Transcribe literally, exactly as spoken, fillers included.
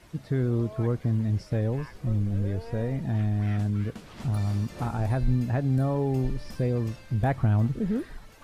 to to work in, in sales in, in the U S A, and um, I had had no sales background. Mm-hmm.